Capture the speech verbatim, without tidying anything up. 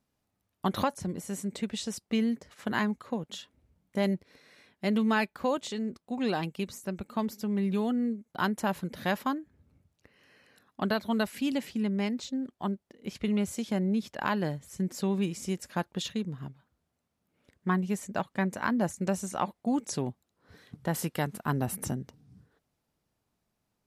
Und trotzdem ist es ein typisches Bild von einem Coach. Denn wenn du mal Coach in Google eingibst, dann bekommst du Millionen Anzahl von Treffern und darunter viele, viele Menschen. Und ich bin mir sicher, nicht alle sind so, wie ich sie jetzt gerade beschrieben habe. Manche sind auch ganz anders und das ist auch gut so, dass sie ganz anders sind.